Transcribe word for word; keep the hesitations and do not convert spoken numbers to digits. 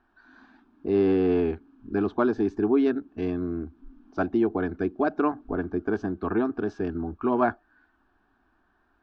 eh, de los cuales se distribuyen en Saltillo cuarenta y cuatro, cuarenta y tres en Torreón, trece en Monclova,